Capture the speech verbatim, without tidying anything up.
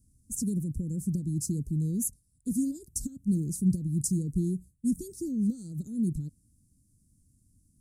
Investigative reporter for W T O P News. If you like top news from W T O P, we think you'll love our new podcast.